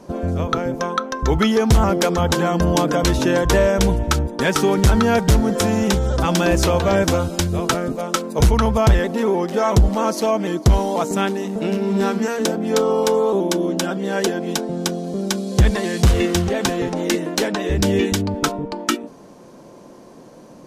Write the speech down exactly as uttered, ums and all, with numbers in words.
Obiye maga madamu akabe share them. Yeso nyame adumuti, I'm a survivor. Ofuno ba yedi ojo ahuma so me kon wasane. Nyame ayabi o, nyame ayabi. Yene yene, yene yene, yene yene.